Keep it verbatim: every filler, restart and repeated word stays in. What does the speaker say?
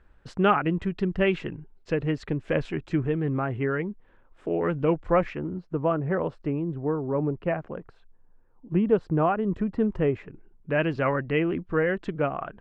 "Us not into temptation," said his confessor to him in my hearing, for, though Prussians, the von Harrelsteins were Roman Catholics. "Lead us not into temptation." That is our daily prayer to God.